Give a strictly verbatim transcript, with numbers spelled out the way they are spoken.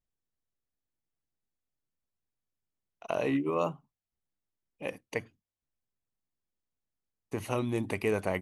ايوه. انت تفهمني انت كده